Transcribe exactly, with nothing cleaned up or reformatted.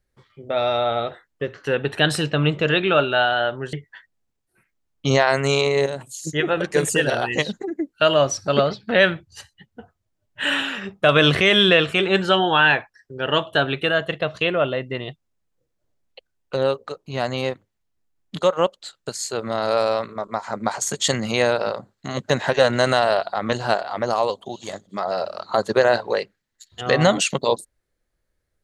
ب... بت... بتكنسل تمرينة الرجل ولا مش دي؟ يعني يبقى بتكنسلها، بكنسلها يعني. ماشي. خلاص خلاص فهمت. طب الخيل الخيل ايه نظامه معاك؟ جربت قبل كده تركب خيل ولا ايه الدنيا؟ آه، ج- يعني جربت، بس ما ما ما ح- ما حسيتش ان هي ممكن حاجه ان انا اعملها اعملها على طول، يعني ما اعتبرها هوايه لانها اه. مش متوفره.